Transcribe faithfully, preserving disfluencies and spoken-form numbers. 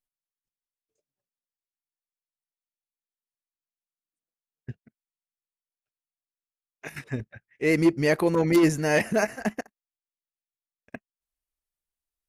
Ei, me, me economize, né?